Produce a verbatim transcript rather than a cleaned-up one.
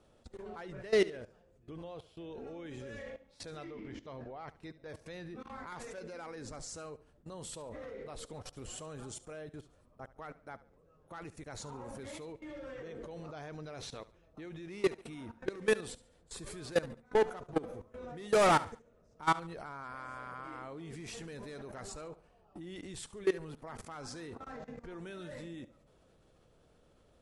A ideia do nosso, hoje, senador Cristóvão Buarque, ele defende a federalização não só das construções dos prédios, da, da qualificação do professor, bem como da remuneração. Eu diria que, pelo menos, se fizermos, pouco a pouco, melhorar a, a, o investimento em educação e escolhermos para fazer, pelo menos de